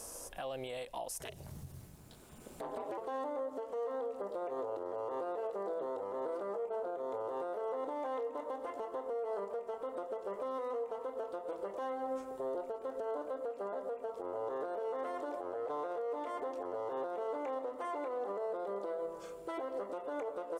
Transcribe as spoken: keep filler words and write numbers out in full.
L M E A Allstate.